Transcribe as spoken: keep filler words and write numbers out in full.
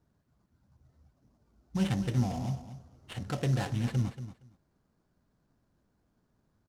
เมื่อฉันเป็นหมอฉันก็เป็นแบบนี้เสมอ